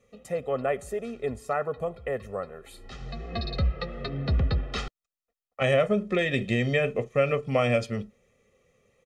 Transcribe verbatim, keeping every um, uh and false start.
take on Night City in Cyberpunk Edgerunners. I haven't played the game yet. A friend of mine has been